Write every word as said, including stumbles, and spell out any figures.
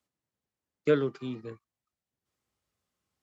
चलो ठीक है।